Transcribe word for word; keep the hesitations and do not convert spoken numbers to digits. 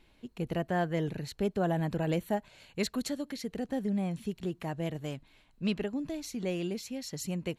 que trata del respeto a la naturaleza, he escuchado que se trata de una encíclica verde. Mi pregunta es si la Iglesia se siente